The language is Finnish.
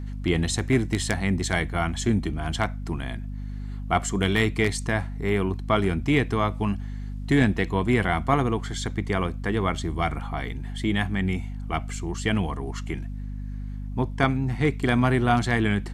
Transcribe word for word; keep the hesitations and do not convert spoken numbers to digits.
pienessä pirtissä entisaikaan syntymään sattuneen. Lapsuuden leikeistä ei ollut paljon tietoa, kun työnteko vieraan palveluksessa piti aloittaa jo varsin varhain. Siinä meni lapsuus ja nuoruuskin. Mutta Heikkilän Marilla on säilynyt